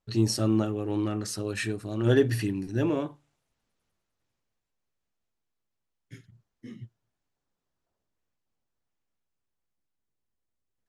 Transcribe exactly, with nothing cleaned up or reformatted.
insanlar var, onlarla savaşıyor falan. Öyle bir filmdi değil mi o?